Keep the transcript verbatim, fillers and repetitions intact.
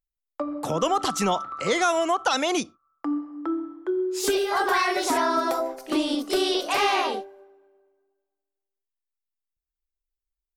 子供たちの笑顔のためにシオマルショー ピーティーエー